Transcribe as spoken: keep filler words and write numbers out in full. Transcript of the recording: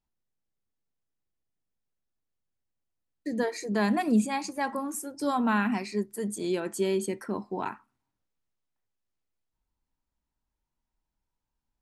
是的，是的。那你现在是在公司做吗？还是自己有接一些客户啊？